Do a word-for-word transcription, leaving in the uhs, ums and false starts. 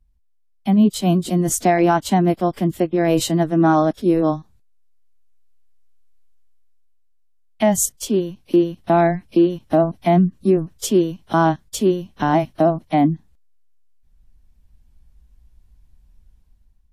Any change in the stereochemical configuration of a molecule. S T E R E O M U T A T I O N